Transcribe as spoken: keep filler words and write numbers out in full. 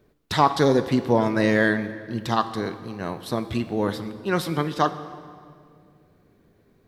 talk to other people on there, and you talk to, you know, some people or some, you know, sometimes you talk